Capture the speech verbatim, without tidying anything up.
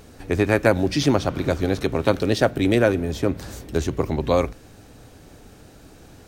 etcétera, etcétera, muchísimas aplicaciones que, por lo tanto, en esa primera dimensión del supercomputador